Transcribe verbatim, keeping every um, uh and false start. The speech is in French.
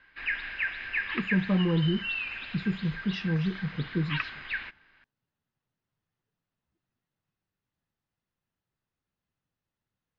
Ce ne sont pas moins d'eux qui se sont échangés entre positions.